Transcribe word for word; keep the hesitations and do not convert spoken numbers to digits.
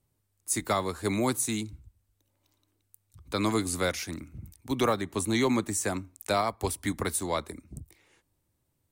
цікавих емоцій та нових звершень. Буду радий познайомитися та поспівпрацювати.